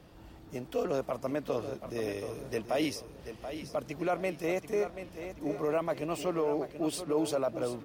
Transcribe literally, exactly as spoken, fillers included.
en todos los departamentos de, del país, particularmente este, un programa que no solo us, lo usa la,